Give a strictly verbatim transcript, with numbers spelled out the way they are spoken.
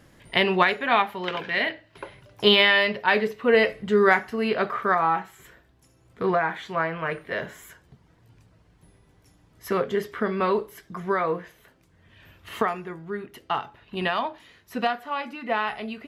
and wipe it off a little bit. And I just put it directly across the lash line like this. So it just promotes growth from the root up, you know? So that's how I do that, and you can